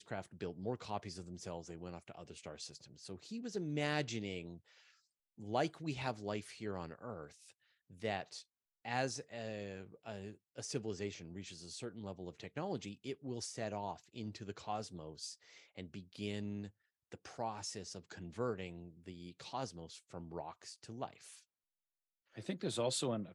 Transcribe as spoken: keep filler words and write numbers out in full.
spacecraft built more copies of themselves. They went off to other star systems. So he was imagining, like we have life here on Earth, that as a, a, a civilization reaches a certain level of technology, it will set off into the cosmos and begin the process of converting the cosmos from rocks to life. I think there's also an,